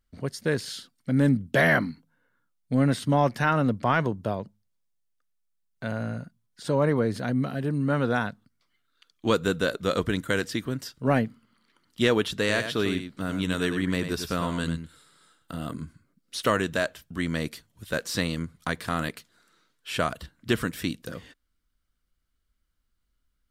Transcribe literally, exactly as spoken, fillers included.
what's this? And then, bam, we're in a small town in the Bible Belt. Uh, so anyways, I, I didn't remember that. What, the, the, the opening credit sequence? Right. Yeah, which they, they actually, actually um, you know, they, they remade, remade this film and, and um, started that remake with that same iconic shot. Different feat, though.